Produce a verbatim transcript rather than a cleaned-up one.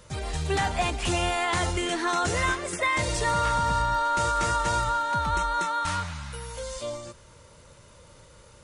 Club Eclair tự hào lắm sẽ cho.